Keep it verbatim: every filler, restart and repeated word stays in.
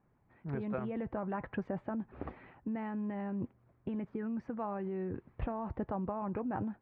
Det är ju en del av läkprocessen. Men eh, enligt Jung så var ju pratet om barndomen